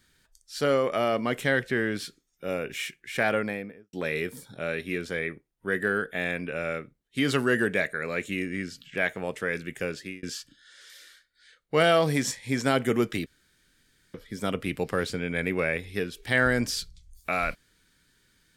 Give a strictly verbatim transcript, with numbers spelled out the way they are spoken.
So uh, my character's uh, sh- shadow name is Lathe. Uh, he is a rigger, and uh, he is a rigger decker. Like he, he's jack of all trades because he's, well, he's he's not good with people. He's not a people person in any way. His parents uh,